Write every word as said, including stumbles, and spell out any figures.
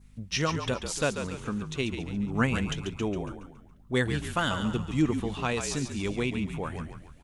jumped up suddenly from the table and ran to the door, where he found the beautiful Hyacinthia waiting for him.